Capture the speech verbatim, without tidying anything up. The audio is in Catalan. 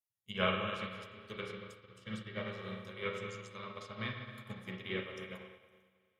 Hi ha algunes infraestructures i construccions lligades als anteriors usos de l'embassament que convindria retirar.